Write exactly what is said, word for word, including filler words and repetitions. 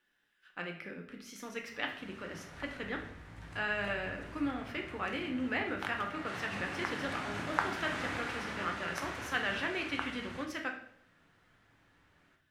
avec euh, plus de six cents experts qui les connaissent très très bien. Euh, comment on fait pour aller nous-mêmes faire un peu comme Serge Berthier, se dire bah, on, on constate qu'il y a plein de choses hyper intéressantes, ça n'a jamais été étudié, donc on ne sait pas